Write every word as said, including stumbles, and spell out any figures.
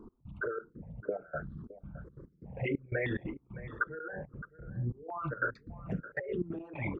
Peyton Manning, Kurt Warner, Peyton Manning,